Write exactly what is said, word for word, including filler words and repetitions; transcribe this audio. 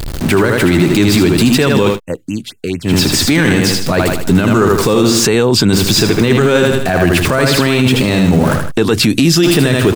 directory that gives you a detailed look at each agent's experience, like the number of closed sales in a specific neighborhood, average price range, and more. It lets you easily connect with